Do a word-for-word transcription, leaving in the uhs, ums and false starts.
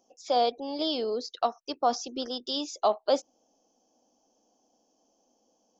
certainly used of the possibilities of a